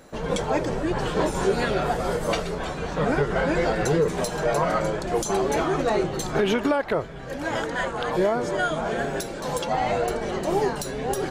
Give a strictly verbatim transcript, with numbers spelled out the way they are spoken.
Is het lekker? Ja?